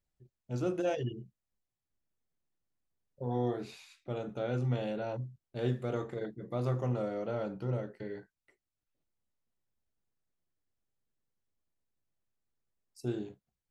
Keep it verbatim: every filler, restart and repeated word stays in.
Eso es de ahí. Uy, pero entonces me era. Ey, pero ¿qué, qué pasó con la de Hora de Aventura? Que sí.